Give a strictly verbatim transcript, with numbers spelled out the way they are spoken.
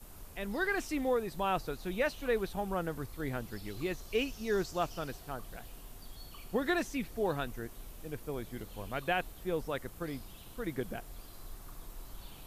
And we're going to see more of these milestones. So yesterday was home run number three hundred, Hugh. He has eight years left on his contract. We're going to see four hundred in a Phillies uniform. That feels like a pretty, pretty good bet.